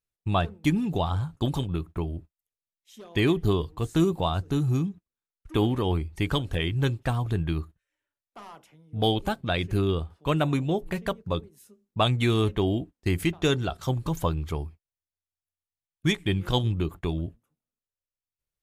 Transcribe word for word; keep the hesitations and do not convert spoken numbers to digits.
mà chứng quả cũng không được trụ. Tiểu thừa có tứ quả tứ hướng, trụ rồi thì không thể nâng cao lên được. Bồ Tát Đại Thừa có năm mươi mốt cái cấp bậc. Bạn vừa trụ thì phía trên là không có phần rồi. Quyết định không được trụ.